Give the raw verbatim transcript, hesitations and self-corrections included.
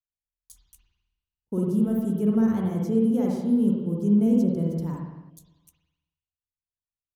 Kogi mafi girma a Najeriya shi ne Kogin Niger Delta.